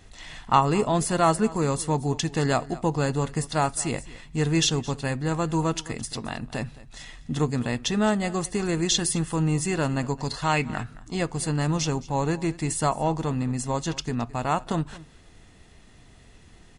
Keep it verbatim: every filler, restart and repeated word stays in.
Ali on se razlikuje od svog učitelja u pogledu orkestracije, jer više upotrebljava duvačke instrumente. Drugim rečima, njegov stil je više simfoniziran nego kod Haydna, iako se ne može uporediti sa ogromnim izvođačkim aparatom